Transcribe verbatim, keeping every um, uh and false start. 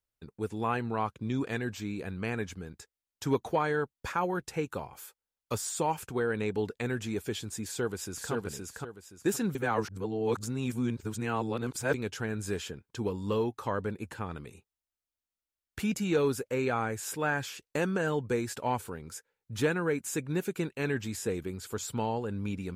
with Lime Rock New Energy and Management to acquire Power Takeoff, a software-enabled energy efficiency services company. Services. This involves having a transition to a low-carbon economy. P T O's A I slash M L-based offerings generate significant energy savings for small and medium